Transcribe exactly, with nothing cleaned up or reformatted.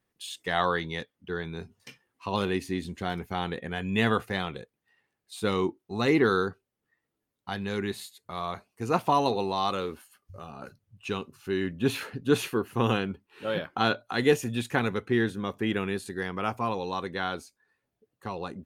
scouring it during the holiday season trying to find it, and I never found it. So later I noticed, uh, because I follow a lot of uh, junk food just just for fun. Oh yeah. I, I guess it just kind of appears in my feed on Instagram, but I follow a lot of guys called like